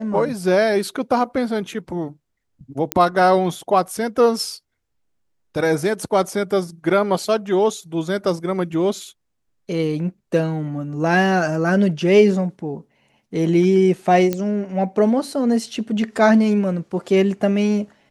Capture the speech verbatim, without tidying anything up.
mano. Pois é, isso que eu tava pensando, tipo, vou pagar uns quatrocentos, trezentos, quatrocentos gramas só de osso, duzentos gramas de osso. É, então, mano, lá, lá no Jason, pô, ele faz um- uma promoção nesse tipo de carne aí, mano, porque ele também